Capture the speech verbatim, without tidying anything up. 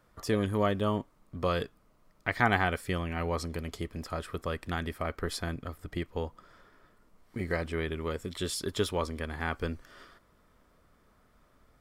to and who I don't, but I kind of had a feeling I wasn't going to keep in touch with like ninety-five percent of the people we graduated with. It just it just wasn't going to happen.